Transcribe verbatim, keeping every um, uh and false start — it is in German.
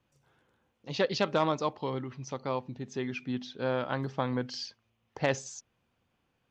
Ich, ich habe damals auch Pro Evolution Soccer auf dem P C gespielt, äh, angefangen mit P E S